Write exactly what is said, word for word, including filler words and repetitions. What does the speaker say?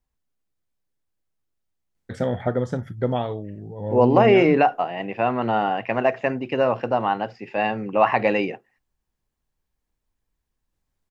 اجسام او حاجه مثلا في الجامعه او أو عموما والله يعني؟ لا يعني فاهم، انا كمال الاجسام دي كده واخدها مع نفسي، فاهم اللي هو حاجه ليا.